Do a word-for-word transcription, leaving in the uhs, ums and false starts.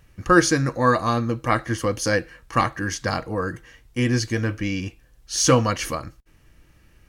in person or on the Proctor's website, proctors dot org. It is going to be so much fun.